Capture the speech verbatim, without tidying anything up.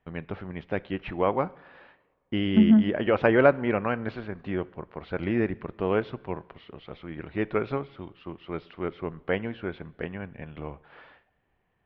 movimiento feminista aquí de Chihuahua. Y, Ujú. y yo, o sea, yo la admiro, ¿no? En ese sentido, por, por ser líder y por todo eso, por, pues, o sea, su ideología y todo eso, su, su, su, su, su empeño y su desempeño en, en lo,